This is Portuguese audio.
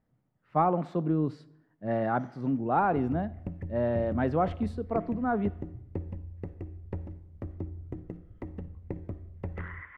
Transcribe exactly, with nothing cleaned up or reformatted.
falam sobre os é, hábitos angulares, né? É, mas eu acho que isso é para tudo na vida.